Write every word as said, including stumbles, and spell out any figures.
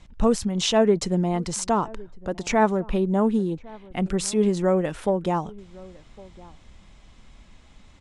The postman shouted to the man to stop, but the traveler paid no heed and pursued his road at full gallop.